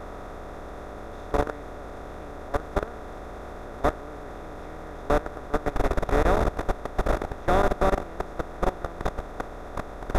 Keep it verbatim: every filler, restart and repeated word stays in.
Story of King Arthur, the Martin Luther King Junior's letter from Birmingham jail, the John Bunyan's The Pilgrim's